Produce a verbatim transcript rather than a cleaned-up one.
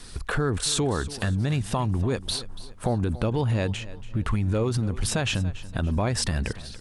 with curved swords and many-thonged whips, formed a double hedge between those in the procession and the bystanders.